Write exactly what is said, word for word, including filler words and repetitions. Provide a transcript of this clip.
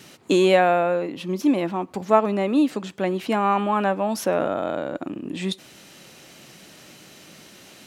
Et euh, je me dis, mais enfin, pour voir une amie, il faut que je planifie un mois en avance, euh, juste